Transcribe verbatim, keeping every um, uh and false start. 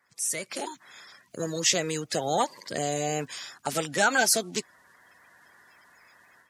סקר, הם אמרו שהן מיותרות, אבל גם לעשות בדיקות,